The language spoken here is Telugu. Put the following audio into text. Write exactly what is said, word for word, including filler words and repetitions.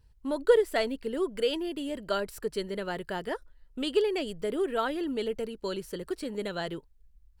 ముగ్గురు సైనికులు గ్రెనేడియర్ గార్డ్స్కు చెందినవారు కాగా, మిగిలిన ఇద్దరు రాయల్ మిలిటరీ పోలీసులకు చెందినవారు.